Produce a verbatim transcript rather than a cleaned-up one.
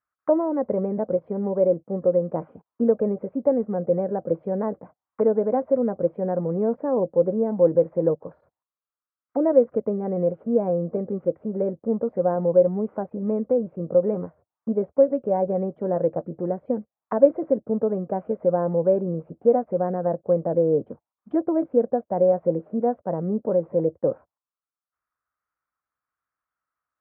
Toma una tremenda presión mover el punto de encaje, y lo que necesitan es mantener la presión alta, pero deberá ser una presión armoniosa o podrían volverse locos. Una vez que tengan energía e intento inflexible, el punto se va a mover muy fácilmente y sin problemas, y después de que hayan hecho la recapitulación, a veces el punto de encaje se va a mover y ni siquiera se van a dar cuenta de ello. Yo tuve ciertas tareas elegidas para mí por el selector.